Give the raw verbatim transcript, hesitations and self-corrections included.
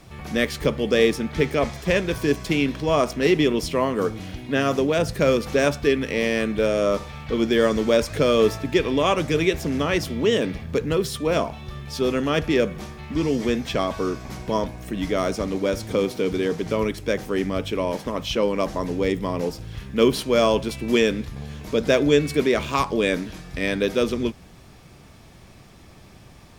next couple days and pick up ten to fifteen plus, maybe a little stronger. Now the West Coast, Destin and uh, over there on the West Coast, to get a lot of, going to get some nice wind, but no swell. So there might be a little wind chopper bump for you guys on the West Coast over there, but don't expect very much at all. It's not showing up on the wave models. No swell, just wind. But that wind's going to be a hot wind, and it doesn't look